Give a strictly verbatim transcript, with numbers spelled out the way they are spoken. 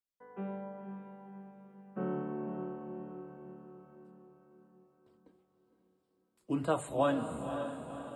Unter Freunden.